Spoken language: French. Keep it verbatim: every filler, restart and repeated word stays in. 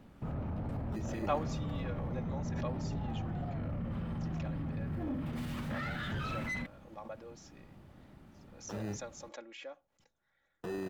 Et c'est pas aussi, euh, honnêtement, c'est pas aussi joli que les îles Caribéennes, euh, en Barbados et euh, Saint- Saint- Santa Lucia.